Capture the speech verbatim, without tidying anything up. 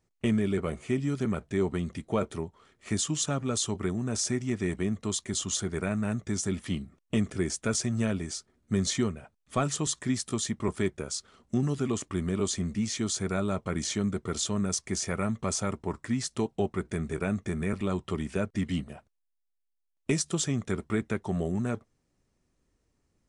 En el Evangelio de Mateo veinticuatro, Jesús habla sobre una serie de eventos que sucederán antes del fin. Entre estas señales, menciona falsos cristos y profetas. Uno de los primeros indicios será la aparición de personas que se harán pasar por Cristo o pretenderán tener la autoridad divina. Esto se interpreta como una